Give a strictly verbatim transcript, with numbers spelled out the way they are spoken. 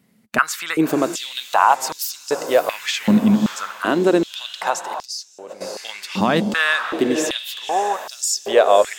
Ganz viele Informationen dazu findet ihr auch schon in unseren anderen Podcast-Episoden. Und heute bin ich sehr froh, dass wir auch